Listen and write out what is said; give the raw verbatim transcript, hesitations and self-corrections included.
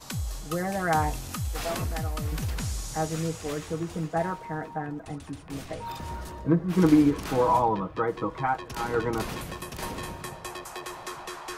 where they're at developmentally as we move forward so we can better parent them and teach them the faith. And this is going to be for all of us, right? So Kat and I are going to